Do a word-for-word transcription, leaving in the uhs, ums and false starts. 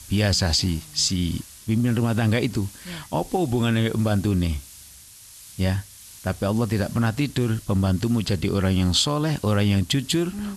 biasa si si pimpinan rumah tangga itu. Ya. Apa hubungannya pembantu nih? Ya. Tapi Allah tidak pernah tidur. Pembantumu jadi orang yang soleh, orang yang jujur, hmm.